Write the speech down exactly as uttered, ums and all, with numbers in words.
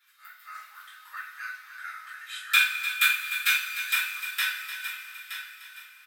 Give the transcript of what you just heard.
quite a bit, I'm pretty sure.